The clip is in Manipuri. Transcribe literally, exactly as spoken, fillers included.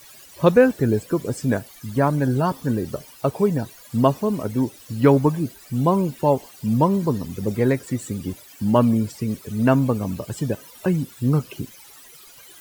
ꯍꯕꯜ ꯇꯦꯂꯦꯁꯀꯣꯞ ꯑꯁꯤꯅ ꯌꯥꯝꯅ ꯂꯥꯞꯅ ꯂꯩꯕ ꯑꯩꯈꯣꯏꯅ ꯃꯐꯝ ꯑꯗꯨ ꯌꯧꯕꯒꯤ ꯃꯪꯐꯥꯎ ꯃꯪꯕ ꯉꯝꯗꯕ ꯒꯦꯂꯦꯛꯁꯤꯁꯤꯡꯒꯤ ꯃꯃꯤꯁꯤꯡ ꯅꯝꯕ ꯉꯝꯕ ꯑꯁꯤꯗ ꯑꯩ ꯉꯛꯈꯤ꯫